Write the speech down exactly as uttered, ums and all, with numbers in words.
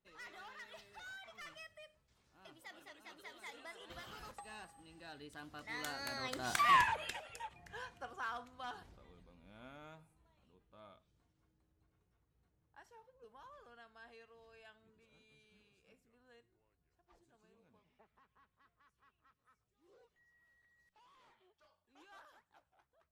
Ada orang nih. Oh, dikagetin. Eh, bisa bisa bisa bisa bisa dibantu dibantu. Gas meninggal di sampah pula Kadota. Tersampah. Tahu Bang ya. Kadota. Asya aku belum mau lo nama hero yang di X-Villain. Siapa sih namanya lupa? Iya.